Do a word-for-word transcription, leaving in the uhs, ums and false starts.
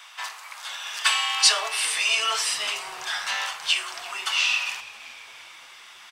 Don't feel a thing you wish.